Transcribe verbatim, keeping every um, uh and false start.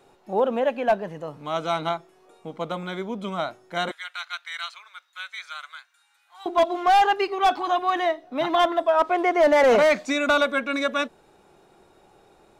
और मेरे की लागत थी तो मैं जाऊंगा वो पदम ने भी बुझूंगा कह रुपया टाका तेरह सौ में पैंतीस हजार में ओ बाबू मैं रबी को रखो था बोले मेरी मां ने अपन दे दे रे एक चीर डाले पेटन के पे